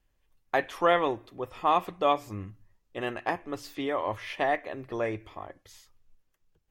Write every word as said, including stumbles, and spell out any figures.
I travelled with half a dozen in an atmosphere of shag and clay pipes.